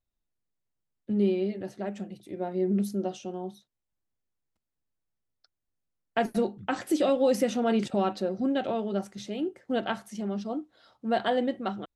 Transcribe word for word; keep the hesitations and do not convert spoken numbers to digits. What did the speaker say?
Nee, das bleibt schon nichts über. Wir nutzen das schon aus. Also achtzig Euro ist ja schon mal die Torte, hundert Euro das Geschenk, hundertachtzig haben wir schon. Und wenn alle mitmachen,